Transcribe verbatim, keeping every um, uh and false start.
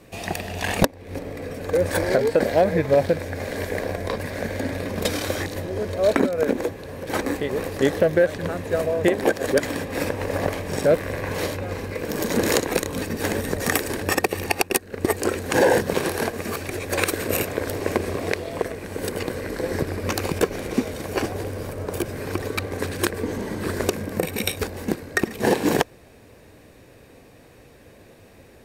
Kan du sætte op helt muffin? Ikke som bedst. Helt? Ja. Godt.